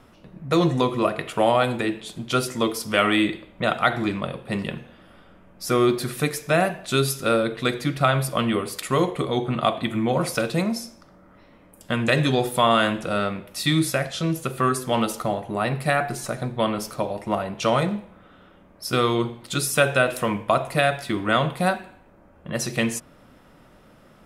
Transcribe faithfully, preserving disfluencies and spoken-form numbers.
don't look like a drawing, they it just looks very yeah, ugly in my opinion. So to fix that, just uh, click two times on your stroke to open up even more settings. And then you will find um, two sections. The first one is called line cap, the second one is called line join. So just set that from butt cap to round cap. And as you can see,